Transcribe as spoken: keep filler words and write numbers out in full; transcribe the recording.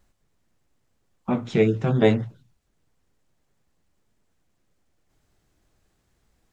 Ok, também.